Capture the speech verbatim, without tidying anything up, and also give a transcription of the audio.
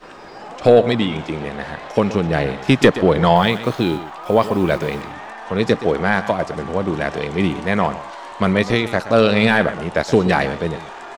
โชคไม่ดีจริงๆเนี่ยนะฮะคนส่วนใหญ่ที่เจ็บป่วยน้อยก็คือเพราะว่าเขาดูแลตัวเองดีคนที่เจ็บป่วยมากก็อาจจะเป็นเพราะว่าดูแลตัวเองไม่ดีแน่นอนมันไม่ใช่แฟกเตอร์ง่ายๆแบบนี้แต่ส่วนใหญ่มันเป็นอย่าง